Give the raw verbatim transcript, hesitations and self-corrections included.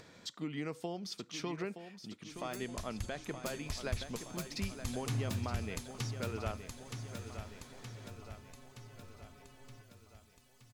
school uniforms for school children. Uniforms and you can children. find him on BackaBuddy slash Maputi Monyamane. Spell it out.